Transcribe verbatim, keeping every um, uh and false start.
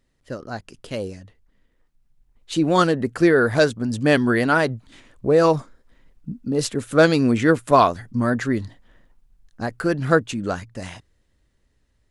felt like a cad. She wanted to clear her husband's memory, and I'd, well, Mister Fleming was your father, Marjorie, and I couldn't hurt you like that.